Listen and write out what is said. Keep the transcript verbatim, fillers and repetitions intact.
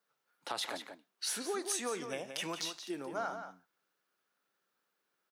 確かにすごい強いね気持ちっていうのが